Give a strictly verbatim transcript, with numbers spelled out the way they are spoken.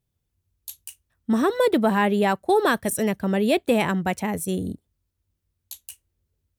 Muhammadu Buhari ya koma Katsina kamar yadda ya ambata zai yi.